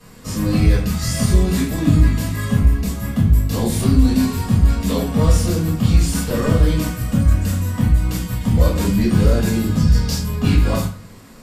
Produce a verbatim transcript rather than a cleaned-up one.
Злые судьбы, то сыны, то пасынки страны, под медали и по